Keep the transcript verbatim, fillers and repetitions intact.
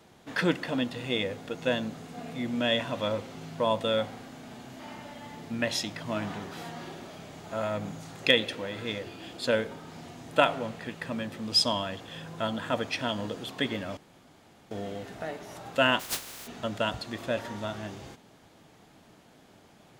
could come into here, but then you may have a rather messy kind of um, gateway here. So that one could come in from the side and have a channel that was big enough for both that and that to be fed from that end.